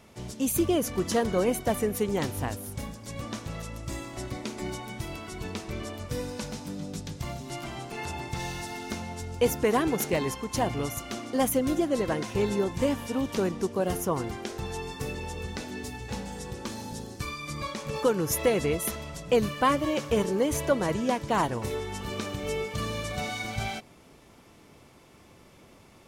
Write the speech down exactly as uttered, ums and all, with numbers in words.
Y sigue escuchando estas enseñanzas. Esperamos que al escucharlos, la semilla del Evangelio dé fruto en tu corazón. Con ustedes, el Padre Ernesto María Caro.